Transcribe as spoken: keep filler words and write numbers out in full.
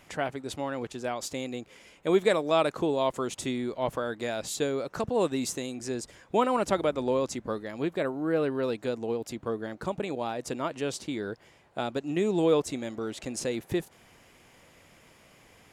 traffic this morning, which is outstanding. And we've got a lot of cool offers to offer our guests. So a couple of these things is, one, I want to talk about the loyalty program. We've got a really, really good loyalty program company-wide, so not just here, uh, but new loyalty members can save fifty